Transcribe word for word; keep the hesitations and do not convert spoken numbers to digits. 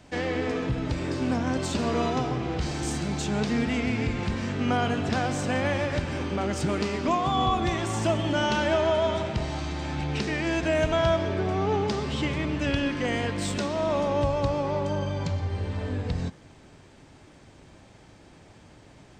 나처럼 상처들이 많은 탓에 망설이고 있었나요? 그대 맘도 힘들겠죠.